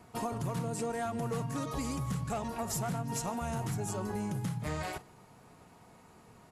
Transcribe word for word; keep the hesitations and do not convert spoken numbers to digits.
كل كل زوريا ملوك بي كم أف سلام سمايات زمبي